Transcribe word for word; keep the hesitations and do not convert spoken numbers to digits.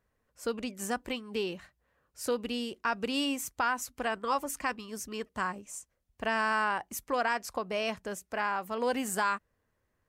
sobre desaprender, sobre abrir espaço para novos caminhos mentais, para explorar descobertas, para valorizar.